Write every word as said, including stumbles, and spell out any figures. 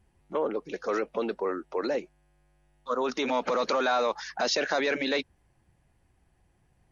¿no? Lo que les corresponde por, por ley. Por último, por otro lado, ayer Javier Milei